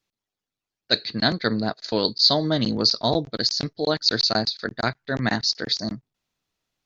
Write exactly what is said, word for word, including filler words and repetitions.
The conundrum that foiled so many was all but a simple exercise for Doctor Masterson.